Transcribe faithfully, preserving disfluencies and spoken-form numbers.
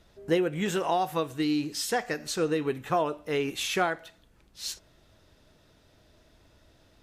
They would use it off of the second, so they would call it a sharp